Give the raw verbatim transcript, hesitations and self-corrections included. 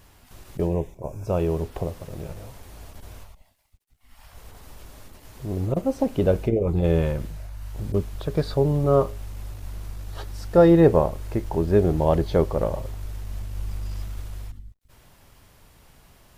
ヨーロッパ、ザ・ヨーロッパだからね、あれは。長崎だけはね、ぶっちゃけそんな、ふつかいれば結構全部回れちゃうから、